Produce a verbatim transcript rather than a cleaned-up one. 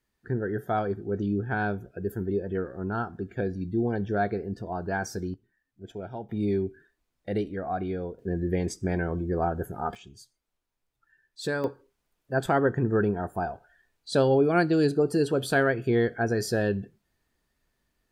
convert your file if, whether you have a different video editor or not, because you do want to drag it into Audacity, which will help you edit your audio in an advanced manner. It'll give you a lot of different options. So that's why we're converting our file. So what we want to do is go to this website right here. As I said,